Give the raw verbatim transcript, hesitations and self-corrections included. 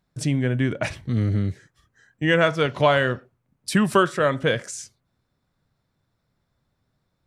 team going to do that? Mm-hmm. You're going to have to acquire two first round picks